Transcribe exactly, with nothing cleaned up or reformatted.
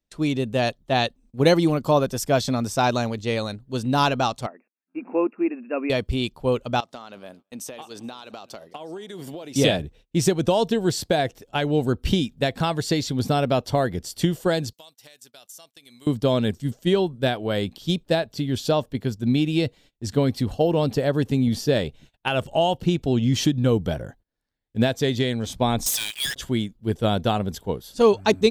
tweeted that that whatever you want to call that discussion on the sideline with Jalen was not about target. He quote tweeted the W I P quote about Donovan and said it was not about targets. I'll read it with what he yeah. said. He said, with all due respect, I will repeat, that conversation was not about targets. Two friends bumped heads about something and moved on. If you feel that way, keep that to yourself because the media is going to hold on to everything you say. Out of all people, you should know better. And that's A J in response to your tweet with uh, Donovan's quotes. So I think